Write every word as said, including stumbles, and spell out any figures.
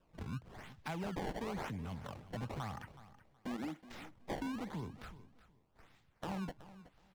a registration number of a car, to the group, and